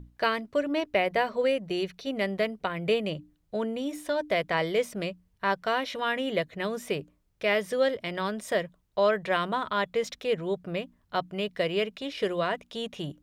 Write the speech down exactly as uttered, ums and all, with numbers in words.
कानपुर में पैदा हुए देवकीनंदन पांडे ने, उन्नीस सौ तैताल्लिस में, आकाशवाणी लखनऊ से, कैज़ुअल एनॉन्सर और ड्रामा आर्टिस्ट के रूप में, अपने करियर की शुरुआत की थी.